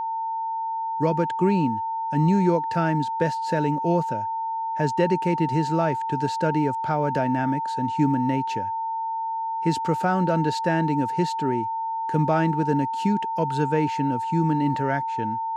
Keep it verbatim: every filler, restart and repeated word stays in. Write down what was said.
Robert Greene, a New York Times best-selling author, has dedicated his life to the study of power dynamics and human nature. His profound understanding of history, combined with an acute observation of human interaction,